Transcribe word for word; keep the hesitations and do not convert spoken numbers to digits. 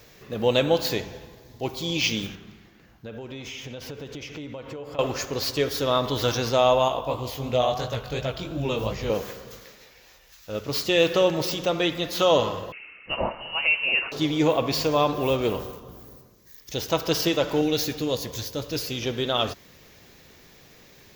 nebo nemoci, potíží, nebo když nesete těžký baťoch a už prostě se vám to zařezává a pak ho sundáte, tak to je taky úleva, že jo. Prostě je to, musí tam být něco aby se vám ulevilo. Představte si takovouhle situaci, představte si, že by náš